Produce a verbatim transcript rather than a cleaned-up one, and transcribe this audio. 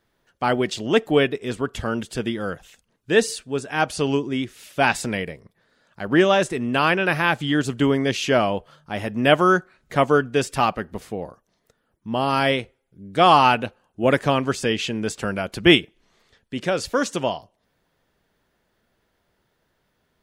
by which liquid is returned to the Earth. This was absolutely fascinating. I realized in nine and a half years of doing this show, I had never covered this topic before. My God, what a conversation this turned out to be. Because, first of all,